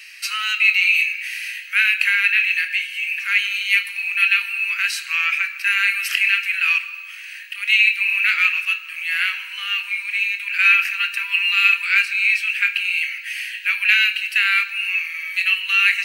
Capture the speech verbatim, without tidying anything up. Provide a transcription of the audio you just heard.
صابرين ما كان لنبي أن يكون له أسرى حتى يثخن في الأرض تريدون عرض الدنيا والله يريد الآخرة والله عزيز حكيم لولا كتاب من الله